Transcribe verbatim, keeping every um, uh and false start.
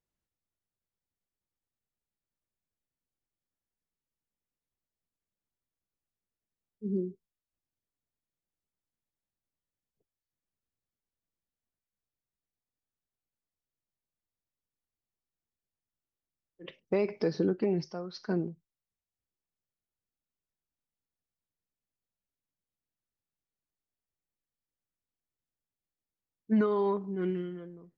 Ujú. Perfecto, eso es lo que uno está buscando. No, no, no, no, no.